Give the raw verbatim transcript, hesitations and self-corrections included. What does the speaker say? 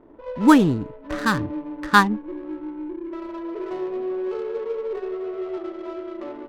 未探勘。